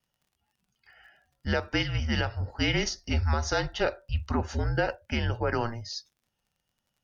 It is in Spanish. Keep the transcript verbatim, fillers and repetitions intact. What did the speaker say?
La pelvis de las mujeres es más ancha y profunda que en los varones.